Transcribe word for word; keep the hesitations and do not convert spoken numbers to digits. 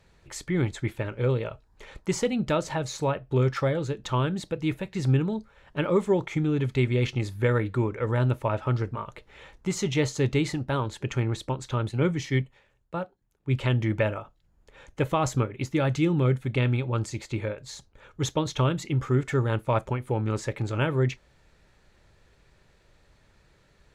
experience we found earlier. This setting does have slight blur trails at times, but the effect is minimal, and overall cumulative deviation is very good, around the five hundred mark. This suggests a decent balance between response times and overshoot, but we can do better. The fast mode is the ideal mode for gaming at one hundred sixty hertz. Response times improve to around five point four milliseconds on average,